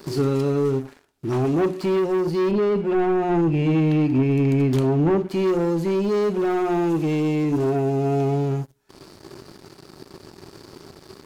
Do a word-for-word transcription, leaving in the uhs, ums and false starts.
Dans mon petit rosier blanc, gai, gai, dans mon petit rosier blanc, gai, non.